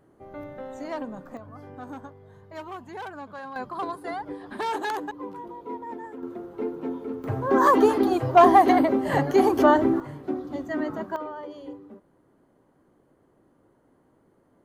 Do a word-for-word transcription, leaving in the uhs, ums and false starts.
ジェイアール 中山やばい ジェイアール 中山横浜線あ元気いっぱい元気いっぱいめちゃめちゃ可愛い